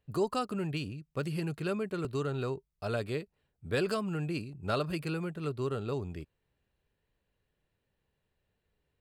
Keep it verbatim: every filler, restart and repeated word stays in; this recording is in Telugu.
గోకాక్ నుండి పదిహేను కిలోమీటర్ల దూరంలో, అలాగే బెల్గాం నుండి నలభై కిలోమీటర్ల దూరంలో ఉంది.